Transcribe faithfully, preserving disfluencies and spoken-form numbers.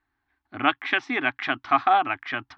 रक्षसि रक्षथः रक्षथ